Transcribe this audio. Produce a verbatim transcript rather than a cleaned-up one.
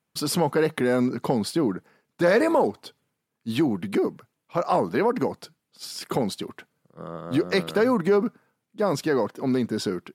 Så smakar äckligare än konstgjord. Däremot, jordgubb har aldrig varit gott konstgjort. Uh. Äkta jordgubb, ganska gott om det inte är surt.